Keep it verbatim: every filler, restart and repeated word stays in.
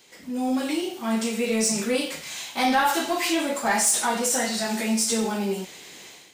Normally I do videos in Greek, and after popular request I decided I'm going to do one in English.